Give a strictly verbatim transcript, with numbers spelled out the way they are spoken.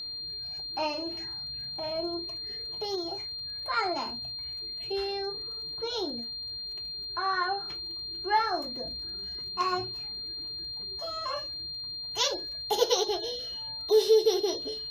and and the violet, two green, are road and